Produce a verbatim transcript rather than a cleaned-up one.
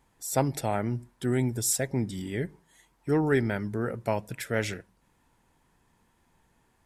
Sometime during the second year, you'll remember about the treasure.